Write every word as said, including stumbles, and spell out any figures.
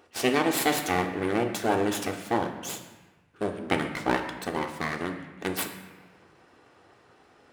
She had a sister married to a Mister Phillips, who had been a clerk to their father, and